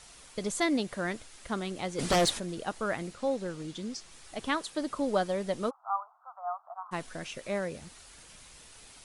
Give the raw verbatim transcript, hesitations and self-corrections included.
The descending current, coming as it does from the upper and colder regions, accounts for the cool weather that most always prevails at a high-pressure area.